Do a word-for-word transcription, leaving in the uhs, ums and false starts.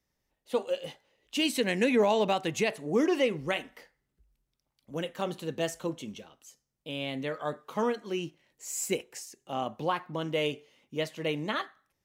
So, uh, Jason, I know you're all about the Jets. Where do they rank when it comes to the best coaching jobs? And there are currently six. Uh, Black Monday yesterday, not